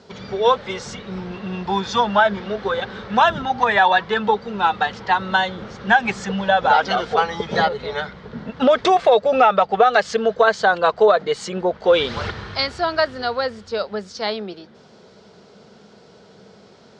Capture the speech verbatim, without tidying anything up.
office mbuzo mwami mugoya mwami mugoya wadembo kungamba tamanyi nange simulaba ate bifananyi byabirina mutufu okungamba kubanga simukwasangako wadde single coin ensonga zino bwe zityo bwe zikyayimiridde